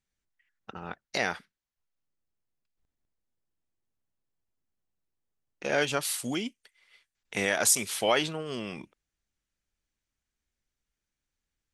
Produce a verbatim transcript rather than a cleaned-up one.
Ah, é. É, eu já fui. É, assim, Foz não.